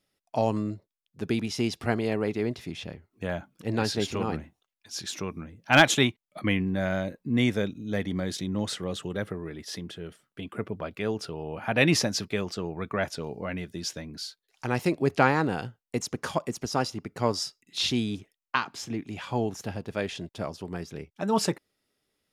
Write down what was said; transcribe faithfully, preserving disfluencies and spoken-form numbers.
on the B B C's premiere radio interview show. Yeah, in nineteen eighty-nine. It's extraordinary. And actually, I mean, uh, neither Lady Mosley nor Sir Oswald ever really seemed to have been crippled by guilt or had any sense of guilt or regret or, or any of these things. And I think with Diana, it's because it's precisely because she absolutely holds to her devotion to Oswald Mosley. And also